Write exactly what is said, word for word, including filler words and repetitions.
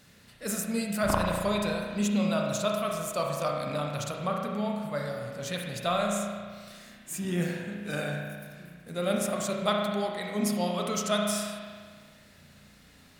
Es ist mir jedenfalls eine Freude, nicht nur im Namen des Stadtrats, das darf ich sagen im Namen der Stadt Magdeburg, weil ja der Chef nicht da ist, Sie äh, in der Landeshauptstadt Magdeburg, in unserer Ottostadt,